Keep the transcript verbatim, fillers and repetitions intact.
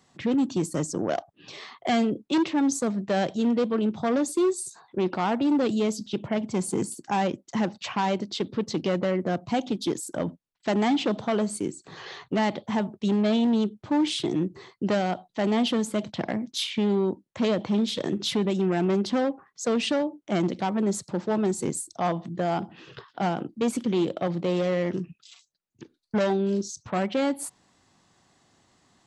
opportunities as well. And in terms of the in-labeling policies regarding the E S G practices, I have tried to put together the packages of financial policies that have been mainly pushing the financial sector to pay attention to the environmental, social, and governance performances of the, uh, basically of their loans projects.